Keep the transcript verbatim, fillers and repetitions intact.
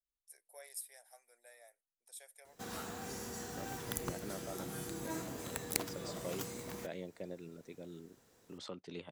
كويس فيها الحمد لله. يعني انت شايف كده برضه؟ يعني انا فعلا ساتسفايد بايا كان النتيجه اللي وصلت ليها.